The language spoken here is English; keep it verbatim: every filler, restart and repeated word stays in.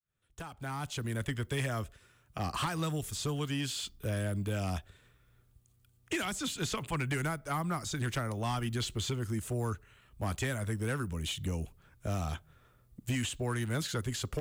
top notch. I mean, I think that they have uh, high-level facilities, and uh, you know, it's just it's something fun to do. Not, I'm not sitting here trying to lobby just specifically for Montana. I think that everybody should go uh, view sporting events because I think support.